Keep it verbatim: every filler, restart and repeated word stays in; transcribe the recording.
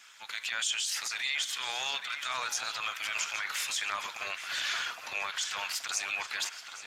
O que é que achas de fazer isto ou outro e tal, etcétera. Também para vermos como é que funcionava com, com a questão de trazer uma orquestra.